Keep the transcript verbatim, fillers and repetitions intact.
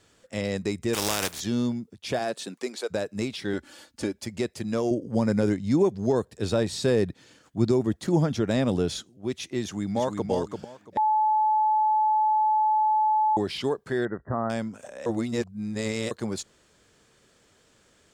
and they did a lot of Zoom chats and things of that nature to, to get to know one another. You have worked, as I said, with over two hundred analysts, which is remarkable. remarkable. For a short period of time, we need working with